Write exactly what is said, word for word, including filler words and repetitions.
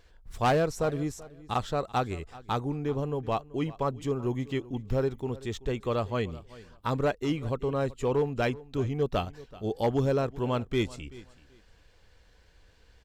Fire service আসার আগে আগুন নেভানো বা ওই পাঁচজন রোগীকে উদ্ধারের কোনো চেষ্টাই করা হয়নি। আমরা এই ঘটনায় চরম দায়িত্বহীনতা ও অবহেলার প্রমাণ পেয়েছি।